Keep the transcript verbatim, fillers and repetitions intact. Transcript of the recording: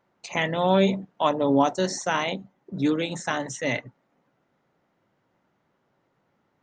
Canoe on the waterside during sunset.